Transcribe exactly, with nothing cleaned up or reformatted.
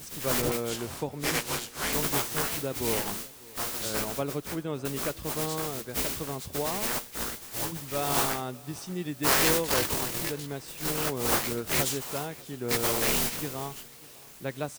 qui va le, le former dans le dessin tout d'abord. Euh, on va le retrouver dans les années quatre-vingts, vers quatre-vingt-trois, où il va dessiner les décors pour un film d'animation euh, de Frazetta qui le, tirera la glace